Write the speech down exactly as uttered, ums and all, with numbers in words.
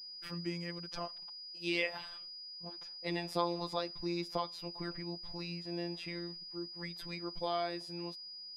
from being able to talk. Yeah. What? And then someone was like, please talk to some queer people, please. And then she re retweet replies and was